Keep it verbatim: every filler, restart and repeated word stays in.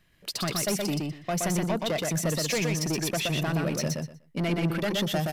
type safety by sending objects instead of strings to the expression evaluator, enabling credential theft